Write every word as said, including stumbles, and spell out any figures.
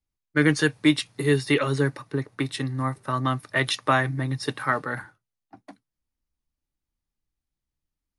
Meganship Beach is the other public beach in North Falmouth edged by Meganship Harbour.